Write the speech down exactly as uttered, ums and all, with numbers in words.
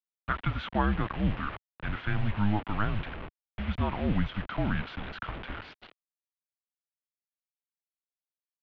After the squire got older, and a family grew up around him, he was not always victorious in his contests.